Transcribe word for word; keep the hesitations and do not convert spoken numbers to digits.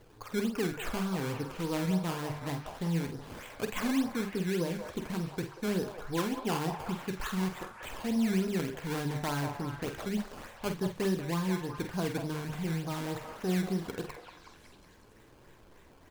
clinical trial of the coronavirus vaccine. It comes as the U S becomes the first worldwide to surpass ten million coronavirus infections as the third wave of the COVID nineteen virus surges